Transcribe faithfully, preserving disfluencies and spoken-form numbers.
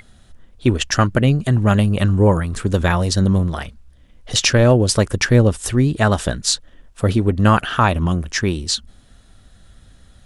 He was trumpeting and running and roaring through the valleys in the moonlight. His trail was like the trail of three elephants, for he would not hide among the trees.